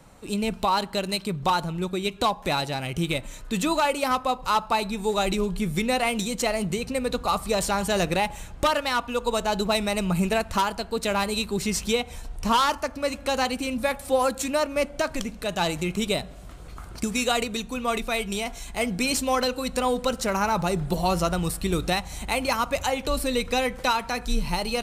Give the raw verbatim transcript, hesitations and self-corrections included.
इन्हें पार करने के बाद हम लोग को ये टॉप पे आ जाना है, ठीक है। तो जो गाड़ी यहाँ पर आ पाएगी वो गाड़ी होगी विनर। एंड ये चैलेंज देखने में तो काफ़ी आसान सा लग रहा है, पर मैं आप लोग को बता दूं भाई, मैंने महिंद्रा थार तक को चढ़ाने की कोशिश की है। थार तक में दिक्कत आ रही थी, इनफैक्ट फॉर्च्यूनर में तक दिक्कत आ रही थी, ठीक है, क्योंकि गाड़ी बिल्कुल मॉडिफाइड नहीं है। एंड बेस मॉडल को इतना ऊपर चढ़ाना भाई बहुत ज़्यादा मुश्किल होता है। एंड यहाँ पे अल्टो से लेकर टाटा की हैरियर